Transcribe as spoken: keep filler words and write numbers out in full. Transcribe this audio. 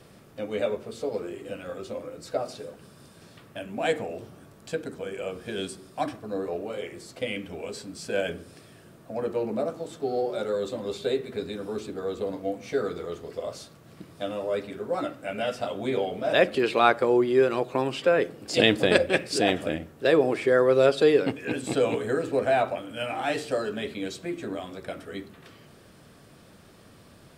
And we have a facility in Arizona, in Scottsdale. And Michael, typically of his entrepreneurial ways, came to us and said, I want to build a medical school at Arizona State because the University of Arizona won't share theirs with us, and I'd like you to run it. And that's how we all met. That's just like O U and Oklahoma State. Same thing, exactly. Same thing. They won't share with us either. So here's what happened. And then I started making a speech around the country